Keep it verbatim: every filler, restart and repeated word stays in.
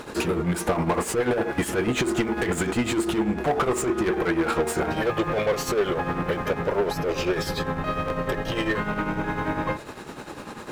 местам Марселя, историческим, экзотическим, по красоте проехался. Еду по Марселю, это просто жесть. Такие